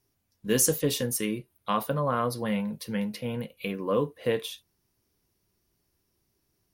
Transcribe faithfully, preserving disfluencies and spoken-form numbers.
This efficiency often allows Wing to maintain a low pitch